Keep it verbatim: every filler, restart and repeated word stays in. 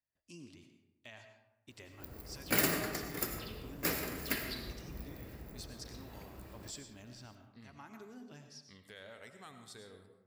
egentlig er i Danmark. Så jeg tror, hvis man skal nå at besøge dem alle sammen. Mm. Der er mange derude, Andreas. Mm, der er rigtig mange museer derude.